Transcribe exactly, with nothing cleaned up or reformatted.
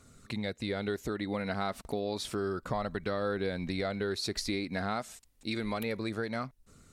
Looking at the under thirty-one and a half goals for Connor Bedard and the under sixty-eight and a half. Even money, I believe, right now.